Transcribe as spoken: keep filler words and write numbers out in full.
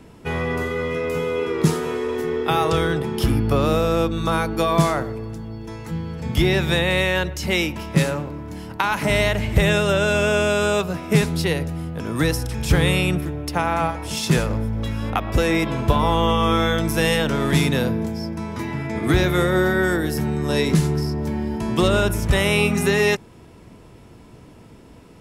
I learned to keep up my guard, give and take help. I had a hell of a hip check and a wrist to train for top shelf. I played in barns and arenas, rivers and lakes, blood stains that